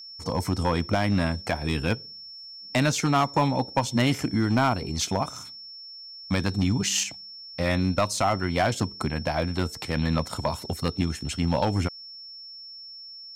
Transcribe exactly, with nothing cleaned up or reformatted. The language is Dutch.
over het Rooiplein uh, kuieren. En het journaal kwam ook pas negen uur na de inslag met het nieuws. En dat zou er juist op kunnen duiden dat het Kremlin had gewacht of dat nieuws misschien wel over zou.